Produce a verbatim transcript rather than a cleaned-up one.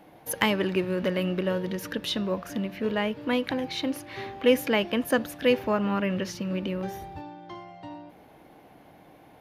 I will give you the link below the description box, and if you like my collections, please like and subscribe for more interesting videos.